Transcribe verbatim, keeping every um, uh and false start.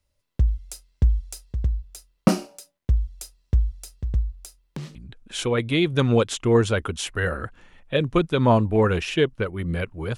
So I gave them what stores I could spare and put them on board a ship that we met with